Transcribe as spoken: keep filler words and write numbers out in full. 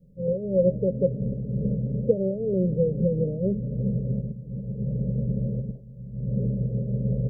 Oh, looks like the center islands are hanging out.